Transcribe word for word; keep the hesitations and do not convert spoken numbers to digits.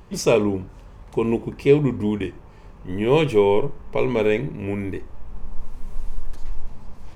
Saloum ko nokku kewɗo duuɗe Niodior Palmarin Moundé